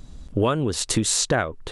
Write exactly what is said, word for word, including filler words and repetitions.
One was too stout.